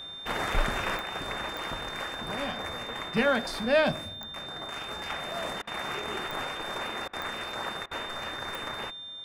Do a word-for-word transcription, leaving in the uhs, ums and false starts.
Derek Smith.